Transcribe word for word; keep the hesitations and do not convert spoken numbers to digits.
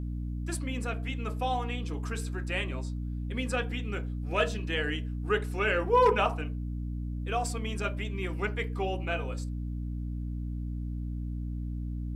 This means I've beaten the fallen angel, Christopher Daniels. It means I've beaten the legendary Ric Flair. Woo, nothing. It also means I've beaten the Olympic gold medalist,